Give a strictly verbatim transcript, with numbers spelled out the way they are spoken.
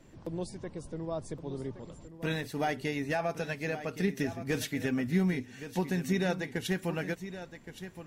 Односите ке стануваат се подобри и подобри. Пренесувајќи изјавата на Гера Патритис, грчките медиуми потенцираат дека шефот на